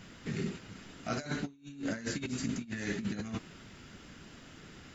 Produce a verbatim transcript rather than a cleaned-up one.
अगर कोई ऐसी स्थिति है कि जहाँ